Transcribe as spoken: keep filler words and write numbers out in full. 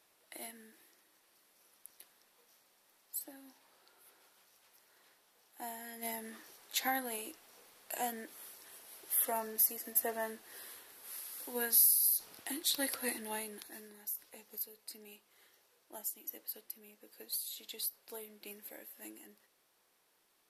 Um, so, and um, Charlie, and from season seven, was actually quite annoying in last episode to me, last night's episode to me, because she just blamed Dean for everything, and